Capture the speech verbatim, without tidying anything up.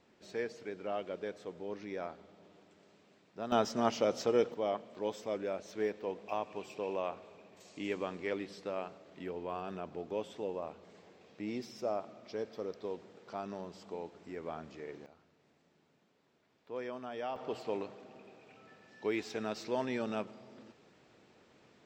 Sestre, draga deco Božija, danas naša crkva proslavlja svetog apostola i evangelista Jovana Bogoslova, pisca četvrtog kanonskog evanđelja. To je onaj apostol koji se naslonio na